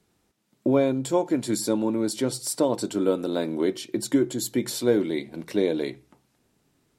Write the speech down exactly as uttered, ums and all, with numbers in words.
When talking to someone who has just started to learn the language, it's good to speak slowly and clearly.